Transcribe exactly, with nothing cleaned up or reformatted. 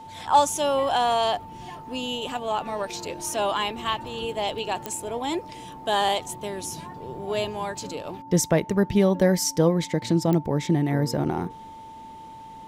Also, uh, we have a lot more work to do, so I'm happy that we got this little win, but there's way more to do. Despite the repeal, there are still restrictions on abortion in Arizona.